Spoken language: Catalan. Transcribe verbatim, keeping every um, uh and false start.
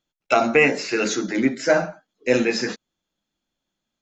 També se'ls utilitza en les